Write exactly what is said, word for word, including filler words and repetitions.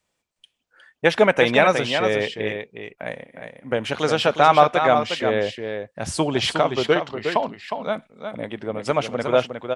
יש גם את העניין הזה שבהמשך לזה שאתה אמרת גם שאסור לשכב בדייט ראשון, אני אגיד גם את זה משהו בנקודה